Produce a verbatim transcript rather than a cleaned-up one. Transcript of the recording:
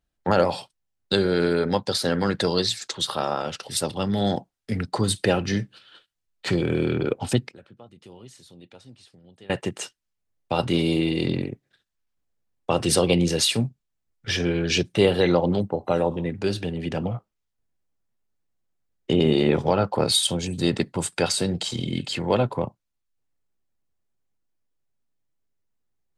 Alors, euh, moi personnellement, le terrorisme, je trouve ça, je trouve ça vraiment une cause perdue. Que, en fait, la plupart des terroristes, ce sont des personnes qui se font monter la tête par des, par des organisations. Je, je tairai leur nom pour pas leur donner le buzz, bien évidemment. Et voilà quoi, ce sont juste des, des pauvres personnes qui, qui voilà quoi.